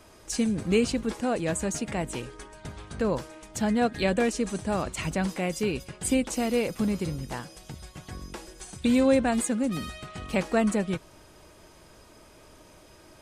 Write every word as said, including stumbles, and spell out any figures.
아침 네 시부터 여섯 시까지 또 저녁 여덟 시부터 자정까지 세 차례 보내드립니다. 비오에이 방송은 객관적이고